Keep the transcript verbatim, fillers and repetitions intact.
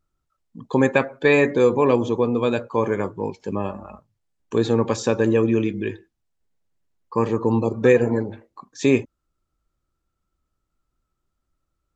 Come tappeto, poi la uso quando vado a correre a volte, ma poi sono passato agli audiolibri. Corro con Barbero nel... Sì,